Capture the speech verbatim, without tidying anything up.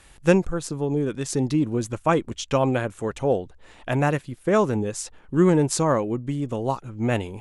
Then Percival knew that this indeed was the fight which Domna had foretold, and that if he failed in this, ruin and sorrow would be the lot of many.